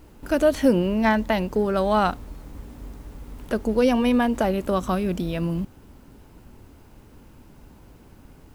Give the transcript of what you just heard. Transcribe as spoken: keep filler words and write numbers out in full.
ก็จะถึงงานแต่งกูแล้วอะแต่กูก็ยังไม่มั่นใจในตัวเขาอยู่ดีอะมึง